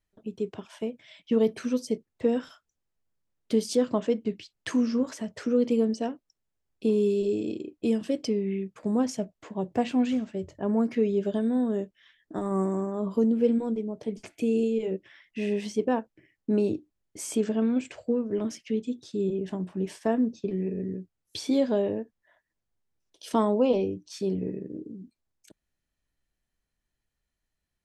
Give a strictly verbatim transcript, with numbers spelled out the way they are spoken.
était parfait, il y aurait toujours cette peur de se dire qu'en fait, depuis toujours, ça a toujours été comme ça. Et, et en fait, euh, pour moi, ça pourra pas changer, en fait, à moins qu'il y ait vraiment euh, un renouvellement des mentalités, euh, je, je sais pas. Mais c'est vraiment, je trouve, l'insécurité qui est, enfin, pour les femmes, qui est le, le pire, euh, enfin, ouais, qui est le,